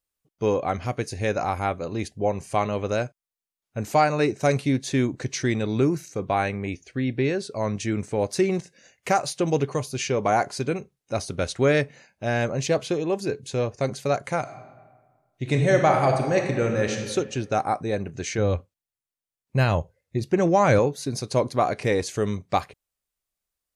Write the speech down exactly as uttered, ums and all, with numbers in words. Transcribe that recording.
but I'm happy to hear that I have at least one fan over there. And finally, thank you to Katrina Luth for buying me three beers on June fourteenth. Kat stumbled across the show by accident. That's the best way. Um, and she absolutely loves it. So thanks for that, Kat. You can hear about how to make a donation such as that at the end of the show. Now, it's been a while since I talked about a case from back